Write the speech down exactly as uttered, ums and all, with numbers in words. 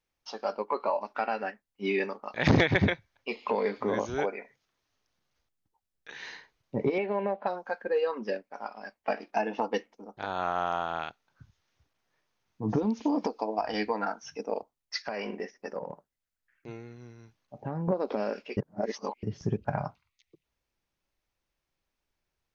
場所がどこかわからないっていうのが結構よくわかるよ。英語の感覚で読んじゃうから、やっぱりアルファベットだと。あ文法とかは英語なんですけど、近いんですけど、ー。うーん。単語とか結構ある人するから、